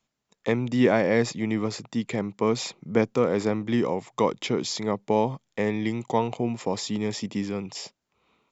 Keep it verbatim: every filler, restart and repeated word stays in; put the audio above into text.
M D I S University Campus, Bethel Assembly of God Church Singapore and Ling Kwang Home for Senior Citizens